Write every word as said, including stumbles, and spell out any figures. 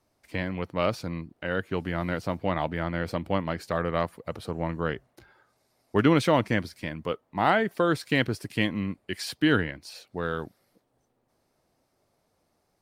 can with us, and Eric, you'll be on there at some point. I'll be on there at some point. Mike started off episode one great. We're doing a show on Campus to Canton, but my first Campus to Canton experience, where